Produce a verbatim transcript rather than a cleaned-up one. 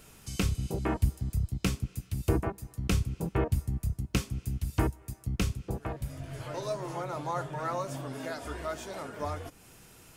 Hello everyone, I'm Mark Morales from Cat Percussion. I'm product